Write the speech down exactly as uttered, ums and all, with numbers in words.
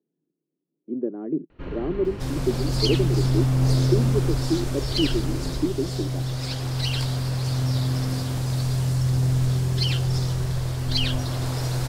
இந்த நாளில் ராமரும் சீதையும் விரதமெடுத்து சூரிய சக்தி அற்புதத்தையும் சீதை செய்தார்.